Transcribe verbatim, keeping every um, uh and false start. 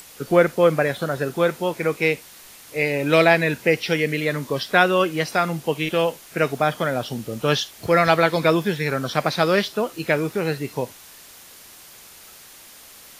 el cuerpo, en varias zonas del cuerpo. Creo que eh, Lola en el pecho y Emilia en un costado, y ya estaban un poquito preocupadas con el asunto. Entonces fueron a hablar con Caduceus y dijeron, nos ha pasado esto, y Caduceus les dijo,